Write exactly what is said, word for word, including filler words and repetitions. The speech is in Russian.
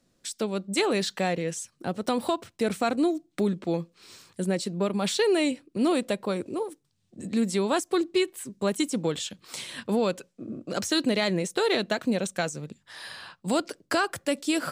что вот делаешь кариес, а потом хоп, перфорнул пульпу, значит, бормашиной, ну и такой, ну, люди, у вас пульпит, платите больше. Вот. Абсолютно реальная история, так мне рассказывали. Вот как таких